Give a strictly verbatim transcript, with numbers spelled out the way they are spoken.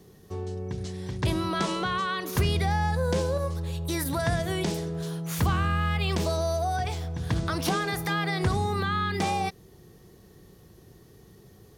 In my mind, freedom is worth fighting for. I'm trying to start a new